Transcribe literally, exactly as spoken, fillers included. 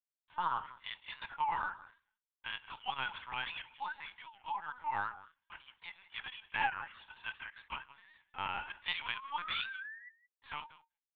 firm in, in the car. And the one I was riding in was a dual motor car, but he didn't give any battery specifics. But uh, anyway, the point being, so